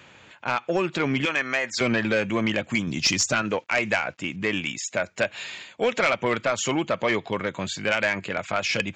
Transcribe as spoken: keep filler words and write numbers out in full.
a oltre un milione e mezzo nel duemilaquindici, stando ai dati dell'Istat. Oltre alla povertà assoluta, poi occorre considerare anche la fascia di